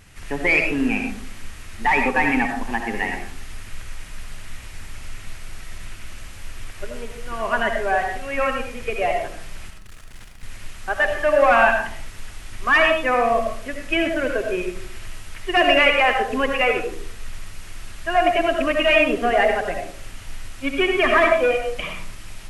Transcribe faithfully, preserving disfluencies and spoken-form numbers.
書生金言だいごかいめのお話でございます。本日のお話は収容についてであります。私どもは毎朝出勤するとき、靴が磨いてあると気持ちがいい。人が見ても気持ちがいいにそうじゃありませんが、一日入って